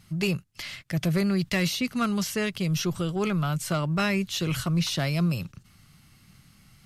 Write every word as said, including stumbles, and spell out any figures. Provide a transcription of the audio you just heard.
דים. כתבנו איתי שיקמן מוסר כי הם שוחררו למעצר בית של חמישה ימים.